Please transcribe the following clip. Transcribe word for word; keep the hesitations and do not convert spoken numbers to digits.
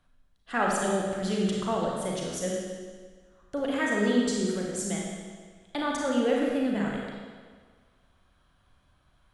"House I won't presume to call it," said Joseph, "though it has a lean-to for the smith, and I'll tell you everything about it.